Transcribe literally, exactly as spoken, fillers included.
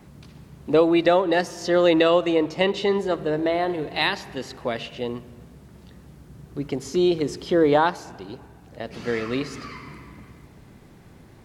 Though we don't necessarily know the intentions of the man who asked this question, we can see his curiosity at the very least.